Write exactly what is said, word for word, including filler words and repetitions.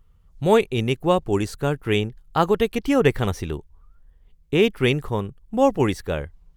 মই এনেকুৱা পৰিষ্কাৰ ট্ৰেইন আগতে কেতিয়াও দেখা নাছিলো! এই ট্ৰেইনখন বৰ পৰিষ্কাৰ!